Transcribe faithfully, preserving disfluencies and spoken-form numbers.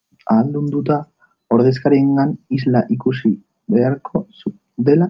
Ahaldunduta ordezkariengan isla ikusi beharko dela.